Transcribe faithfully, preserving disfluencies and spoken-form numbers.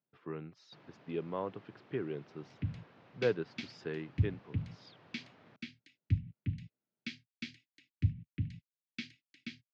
Difference is the amount of experiences, that is to say, inputs.